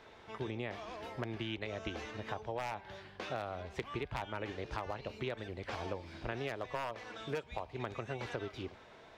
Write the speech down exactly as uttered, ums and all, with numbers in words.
คู่นี้เนี่ยมันดีในอดีตนะครับเพราะว่าสิบปีที่ผ่านมาเราอยู่ในภาวะดอกเบี้ยมันอยู่ในขาลงเพราะนั้นเนี่ยเราก็เลือกพอร์ตที่มันค่อนข้างคอนเซอร์เวทีฟ